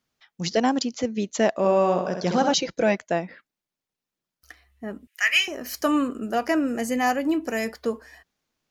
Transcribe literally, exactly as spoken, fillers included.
Můžete nám říct více o těchto vašich projektech? Tady v tom velkém mezinárodním projektu